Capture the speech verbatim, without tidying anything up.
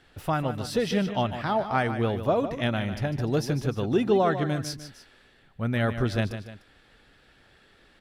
The final decision on how I will vote, and I intend to listen to the legal arguments when they are presented.